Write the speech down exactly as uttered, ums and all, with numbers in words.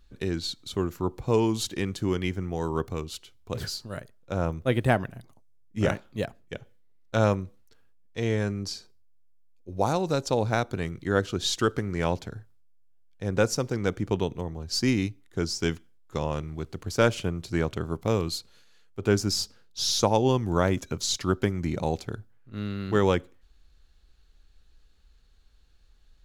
is sort of reposed into an even more reposed place. Right. Um, like a tabernacle. Yeah. Right? Yeah. Yeah. Um, and while that's all happening, you're actually stripping the altar. And that's something that people don't normally see because they've gone with the procession to the altar of repose. But there's this solemn rite of stripping the altar mm. where like